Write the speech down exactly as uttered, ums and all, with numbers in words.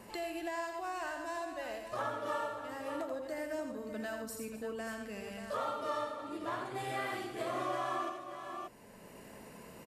Tegila kwa mambe ya ino gotega mbumba na usikulange.